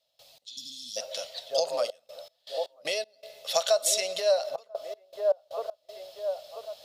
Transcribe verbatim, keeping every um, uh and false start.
aytdi, qo'rqmagin. Men faqat senga bir